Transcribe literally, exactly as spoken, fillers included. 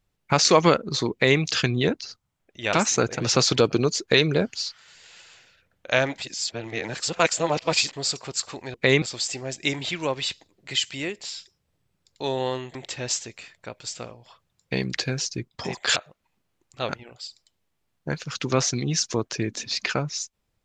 Hast du aber so AIM trainiert? Ja, das Was, Alter? trainiere Was ich. hast du da benutzt? AIM Labs? Ähm, wie ist, wenn mir nach Super nochmal, warte, ich muss so kurz gucken, wie AIM, das auf Steam heißt. Eben Hero habe ich gespielt und Tastic gab es da auch. AIM-Tastic. Boah, Nee, krass. Ha- Haben Heroes. Einfach, du warst im E-Sport tätig. Krass.